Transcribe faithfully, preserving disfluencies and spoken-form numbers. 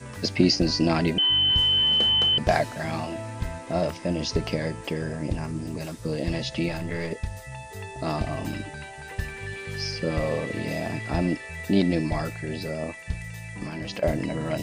This piece is not even the background. Uh, finish the character, and I'm gonna put N S G under it. Um, so yeah, I need new markers though. Mine are starting to run